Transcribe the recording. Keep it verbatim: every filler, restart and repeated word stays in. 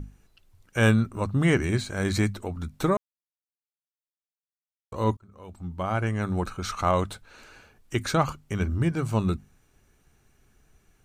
En wat meer is, hij zit op de troon. Ook in Openbaringen wordt geschouwd. Ik zag in het midden van de